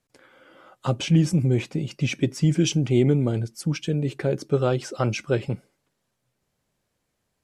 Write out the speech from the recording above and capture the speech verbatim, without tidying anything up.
Abschließend möchte ich die spezifischen Themen meines Zuständigkeitsbereichs ansprechen.